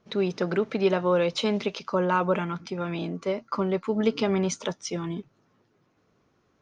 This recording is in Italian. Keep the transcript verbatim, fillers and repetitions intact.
istituito gruppi di lavoro e centri che collaborano attivamente con le pubbliche amministrazioni.